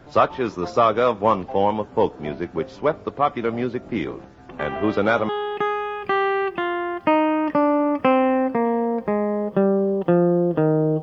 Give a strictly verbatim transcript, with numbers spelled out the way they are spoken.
Such is the saga of one form of folk music which swept the popular music field, and whose anatomy...